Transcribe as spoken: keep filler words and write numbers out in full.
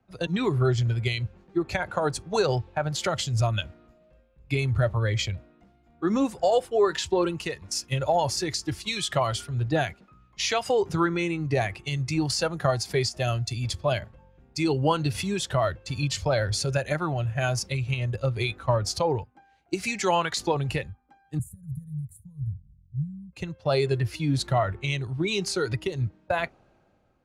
a newer version of the game, your cat cards will have instructions on them. Game preparation. Remove all four exploding kittens and all six diffuse cards from the deck. Shuffle the remaining deck and deal seven cards face down to each player. Deal one diffuse card to each player so that everyone has a hand of eight cards total. If you draw an exploding kitten, instead of getting exploded, you can play the diffuse card and reinsert the kitten back